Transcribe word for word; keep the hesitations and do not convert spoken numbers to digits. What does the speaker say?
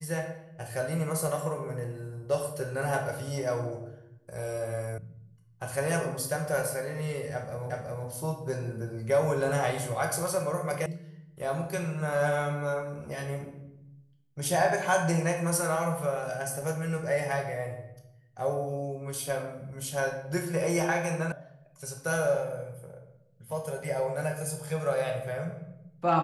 ميزة هتخليني مثلا اخرج من الضغط اللي انا هبقى فيه، او آه، هتخليني ابقى مستمتع، هتخليني ابقى ابقى مبسوط بال- بالجو اللي انا هعيشه، عكس مثلا بروح مكان يعني ممكن آم، يعني مش هقابل حد هناك مثلا اعرف استفاد منه باي حاجه يعني، او مش ه... مش هتضيف لي اي حاجه ان انا اكتسبتها في الفتره دي، او ان انا اكتسب خبره يعني، فاهم؟